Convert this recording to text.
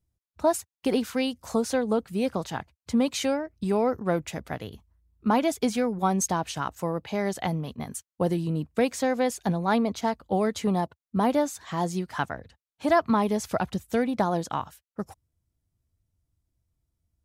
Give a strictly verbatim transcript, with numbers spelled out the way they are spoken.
Plus, get a free closer look vehicle check to make sure you're road trip ready. Midas is your one-stop shop for repairs and maintenance. Whether you need brake service, an alignment check, or tune-up, Midas has you covered. Hit up Midas for up to thirty dollars off. Requ-